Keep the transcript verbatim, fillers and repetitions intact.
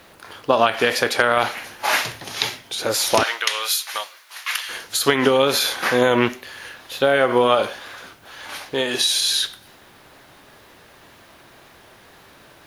A lot like the X A Terra, just has sliding doors, well, swing doors. Um, today I bought this